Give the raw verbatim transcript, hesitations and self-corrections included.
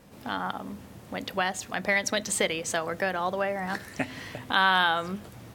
Um, went to West. My parents went to City, so we're good all the way around. um,